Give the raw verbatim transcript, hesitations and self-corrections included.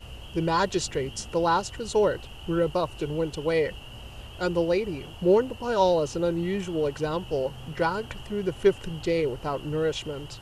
The magistrates, the last resort, were rebuffed and went away, and the lady, mourned by all as an unusual example, dragged through the fifth day without nourishment.